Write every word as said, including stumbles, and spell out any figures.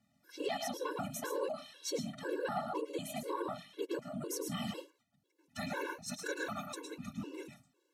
Khi áp dụng khoa học xã hội trên thời báo kinh tế Sài Gòn để tiếp cận nội dung này. Thành ra rất cần lao động trong lĩnh vực nông nghiệp.